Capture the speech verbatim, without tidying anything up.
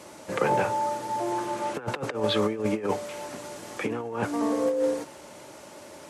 Brenda. And I thought that was a real you. But you know what?